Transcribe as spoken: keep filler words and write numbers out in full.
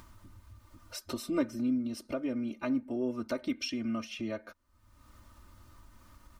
Stosunek z nim nie sprawia mi ani połowy takiej przyjemności jak